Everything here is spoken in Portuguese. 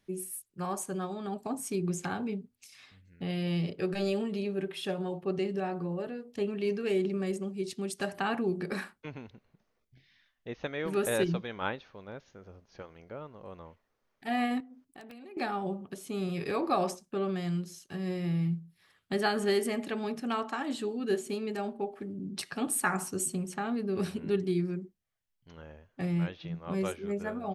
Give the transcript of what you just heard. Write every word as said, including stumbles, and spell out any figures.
Mas, nossa, não, não consigo, sabe? Uhum. É, eu ganhei um livro que chama O Poder do Agora. Eu tenho lido ele, mas num ritmo de tartaruga. Esse é E meio é, você? sobre mindfulness, se se eu não me engano, ou não? É, é bem legal. Assim, eu gosto, pelo menos. É, mas às vezes entra muito na autoajuda, assim, me dá um pouco de cansaço, assim, sabe? Do, do Uhum. livro. É, É, imagino, mas, mas é autoajuda bom.